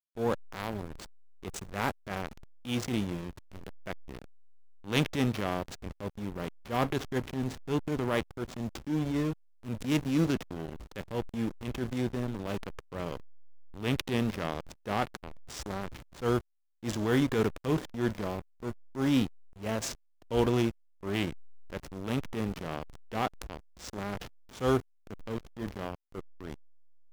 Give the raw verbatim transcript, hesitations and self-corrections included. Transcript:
four hours. It's that fast, easy to use, and effective. LinkedIn Jobs can help you write job descriptions, filter the right person to you, and give you the tools to help you interview them like a pro. LinkedInjobs.com slash surf is where you go to post your job for free. Yes, totally free. That's LinkedInjobs.com slash surf to post your job for free.